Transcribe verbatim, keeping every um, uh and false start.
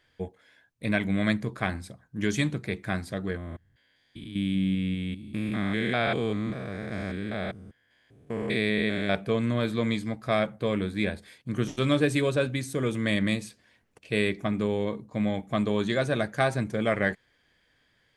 en algún momento cansa. Yo siento que cansa, weón. Y el gato no es lo mismo cada, todos los días. Incluso no sé si vos has visto los memes que cuando, como cuando vos llegas a la casa, entonces la reacción